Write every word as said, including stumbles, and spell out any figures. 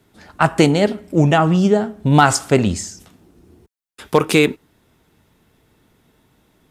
a tener una vida más feliz. Porque